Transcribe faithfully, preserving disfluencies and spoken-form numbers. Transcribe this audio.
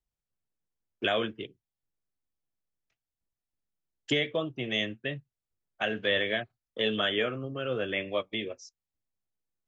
La última. ¿Qué continente alberga el mayor número de lenguas vivas?